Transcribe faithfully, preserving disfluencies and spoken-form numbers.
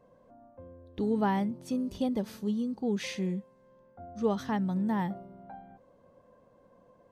读完今天的福音故事，若翰蒙难。